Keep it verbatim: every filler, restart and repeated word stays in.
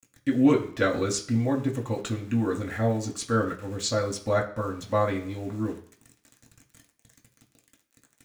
It would, doubtless, be more difficult to endure than Howell's experiment over Silas Blackburn's body in the old room.